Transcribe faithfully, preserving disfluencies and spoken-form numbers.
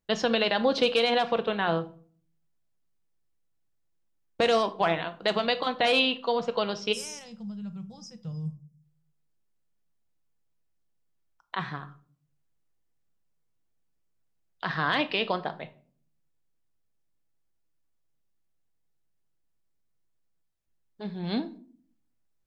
Eso me alegra mucho. ¿Y quién es el afortunado? Pero bueno, después me conté ahí cómo se conocieron y cómo te lo propuse y todo. Ajá. Ajá, ¿y qué? Contame. Ujú.